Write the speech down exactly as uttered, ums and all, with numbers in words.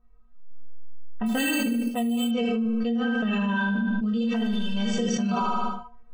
عشان الفنادق وكده فمريحة للناس اللي سنها